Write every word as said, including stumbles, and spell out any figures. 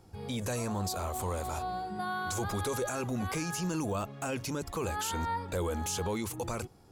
i Diamonds Are Forever. Dwupłytowy album Katie Melua Ultimate Collection, pełen przebojów oparty